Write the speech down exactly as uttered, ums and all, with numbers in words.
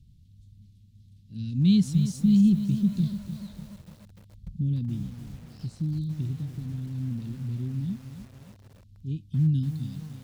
මේ ශාස්ත්‍රයේ පිහිට නොලැබී කිසියම් පිහිටක් ලබා ගන්න බැරි වුණා ඒ ඉන්න ආකාරය